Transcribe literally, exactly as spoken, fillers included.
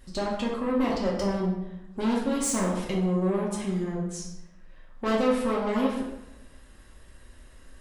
Doctor Corbett had done, leave myself in the Lord's hands, whether for life